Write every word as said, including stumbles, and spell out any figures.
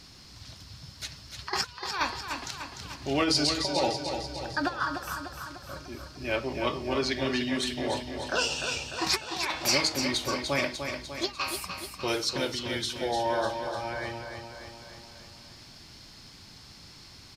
Well, what is this called? A box. Yeah, but what, what is it going to be used for? I know it's going to be used for a plant, but it's going to be used for...